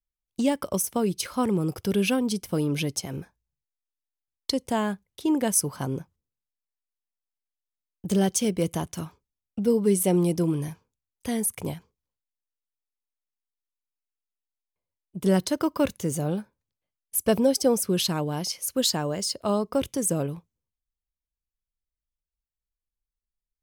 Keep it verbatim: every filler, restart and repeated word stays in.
Jak oswoić hormon, który rządzi Twoim życiem? Czyta Kinga Suchan. Dla Ciebie, tato. Byłbyś ze mnie dumny. Tęsknię. Dlaczego kortyzol? Z pewnością słyszałaś, słyszałeś o kortyzolu.